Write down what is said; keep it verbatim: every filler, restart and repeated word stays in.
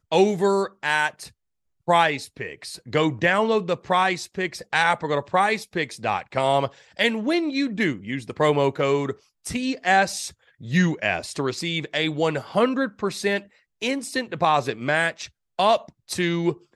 over at Prize Picks. Go download the Prize Picks app or go to prize picks dot com. And when you do, use the promo code T S U S to receive a one hundred percent instant deposit match up to